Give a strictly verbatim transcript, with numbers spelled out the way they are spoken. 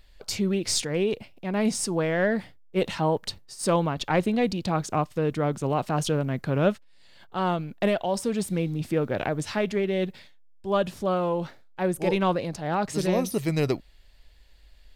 two weeks straight. And I swear it helped so much. I think I detoxed off the drugs a lot faster than I could have. Um, and it also just made me feel good. I was hydrated, blood flow. I was well, getting all the antioxidants. There's a lot of stuff in there that